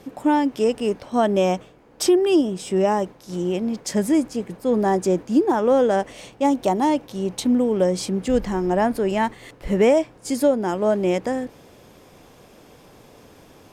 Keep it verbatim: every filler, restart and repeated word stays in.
그런 계기 토네 침리 쉬야기 저지지 조나제 디나로라 양견나기 침루了 심주탕 란조야 베베 지조나로네다